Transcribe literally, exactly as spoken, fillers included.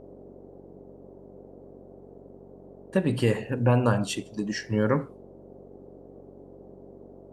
Tabii ki ben de aynı şekilde düşünüyorum.